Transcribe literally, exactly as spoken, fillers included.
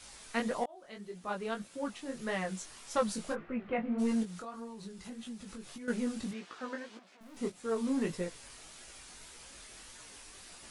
and all ended by the unfortunate man's subsequently getting wind of Goneril's intention to procure him to be permanently treated for a lunatic.